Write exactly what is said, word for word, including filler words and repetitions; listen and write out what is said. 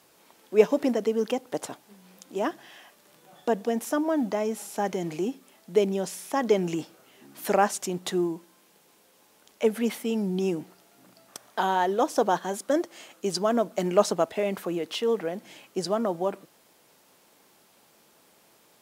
We are hoping that they will get better. Mm-hmm. Yeah? But when someone dies suddenly, then you're suddenly thrust into everything new. Uh, loss of a husband is one of, and loss of a parent for your children is one of what